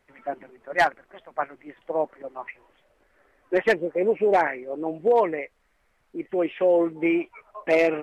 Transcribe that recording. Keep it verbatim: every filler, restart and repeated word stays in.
l'attività territoriale, per questo parlo di esproprio mafioso, nel senso che l'usuraio non vuole i tuoi soldi per